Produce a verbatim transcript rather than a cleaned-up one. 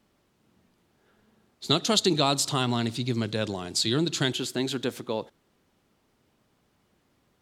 It's not trusting God's timeline if you give him a deadline. So you're in the trenches, things are difficult.